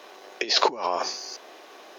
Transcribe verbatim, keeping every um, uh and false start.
Esquara.